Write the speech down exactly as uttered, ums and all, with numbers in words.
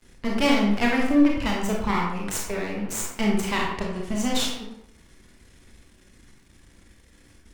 Again, everything depends upon the experience and tact of the physician.